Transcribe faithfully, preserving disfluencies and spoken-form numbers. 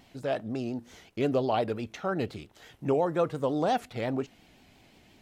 does that mean in the light of eternity? Nor go to the left hand, which